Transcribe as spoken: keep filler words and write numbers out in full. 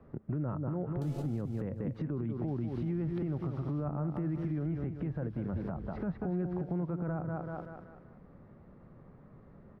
ルナの取引によっていちドルイコールいちユーエスディー の価格が安定できるように設計されていました。しかし今月ここのかから